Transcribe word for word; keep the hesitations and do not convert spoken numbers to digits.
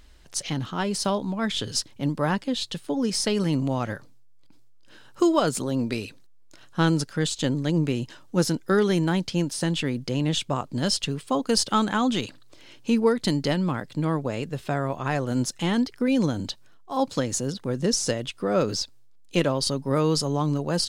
and high salt marshes in brackish to fully saline water. Who was Lyngby? Hans Christian Lyngby was an early nineteenth century Danish botanist who focused on algae. He worked in Denmark, Norway, the Faroe Islands, and Greenland, all places where this sedge grows. It also grows along the west